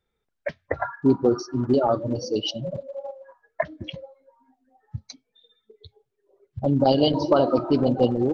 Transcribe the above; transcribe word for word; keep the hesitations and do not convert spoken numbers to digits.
peoples in the organization. And guidelines for effective interview.